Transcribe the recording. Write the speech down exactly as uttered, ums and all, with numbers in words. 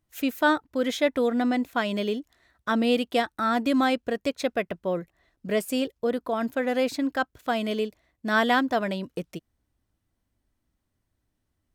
FIFA പുരുഷ tournament ഫൈനലിൽ America ആദ്യമായി പ്രത്യക്ഷപ്പെട്ടപ്പോൾ, ബ്രസീൽ ഒരു കോൺഫെഡറേഷൻ കപ്പ് ഫൈനലിൽ നാലാം തവണയും എത്തി.